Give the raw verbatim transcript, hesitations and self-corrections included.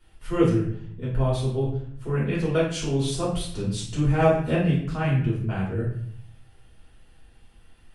Further, impossible for an intellectual substance to have any kind of matter,